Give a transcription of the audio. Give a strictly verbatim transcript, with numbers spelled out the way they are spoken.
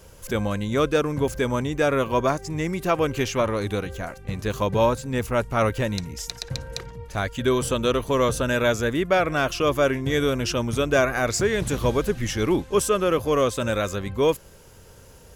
گفتمانی یا درون گفتمانی در رقابت نمیتوان کشور را اداره کرد. انتخابات نفرت پراکنی نیست. تأکید استاندار خراسان رضوی بر نقش آفرینی دانش آموزان در عرصه انتخابات پیش رو. استاندار خراسان رضوی گفت